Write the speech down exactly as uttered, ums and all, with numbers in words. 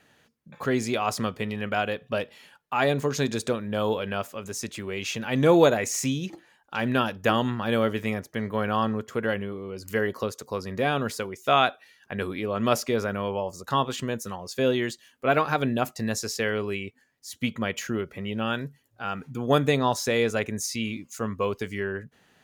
crazy awesome opinion about it, but I unfortunately just don't know enough of the situation. I know what I see. I'm not dumb. I know everything that's been going on with Twitter. I knew it was very close to closing down, or so we thought. I know who Elon Musk is. I know of all of his accomplishments and all his failures, but I don't have enough to necessarily speak my true opinion on. Um, the one thing I'll say is I can see from both of your